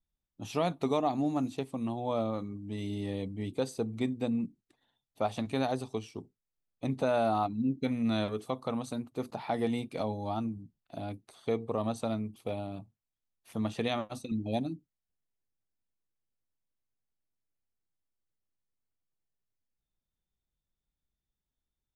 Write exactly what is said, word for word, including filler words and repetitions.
مشروع التجارة عموما شايف ان هو بي بيكسب جدا، فعشان كده عايز اخشه. انت ممكن بتفكر مثلا انت تفتح حاجة ليك او عندك خبرة مثلا في في مشاريع مثلا معينة؟